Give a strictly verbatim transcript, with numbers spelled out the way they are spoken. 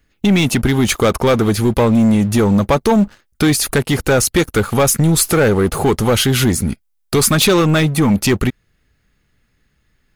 Имейте привычку откладывать выполнение дел на потом, то есть в каких-то аспектах вас не устраивает ход вашей жизни, то сначала найдем те причины,